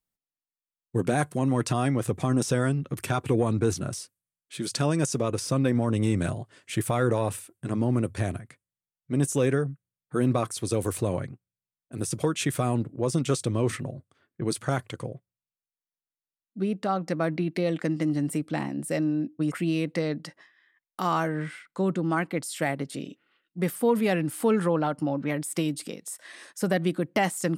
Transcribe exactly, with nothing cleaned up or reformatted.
We're back one more time with Aparna Saran of Capital One Business. She was telling us about a Sunday morning email she fired off in a moment of panic. Minutes later, her inbox was overflowing, and the support she found wasn't just emotional, it was practical. We talked about detailed contingency plans, and we created our go-to-market strategy. Before we are in full rollout mode, we had stage gates so that we could test and